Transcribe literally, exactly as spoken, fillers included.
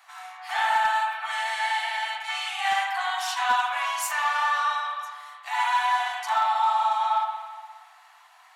shall resound, and all